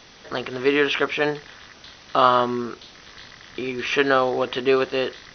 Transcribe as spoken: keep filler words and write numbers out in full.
link in the video description. Um, you should know what to do with it.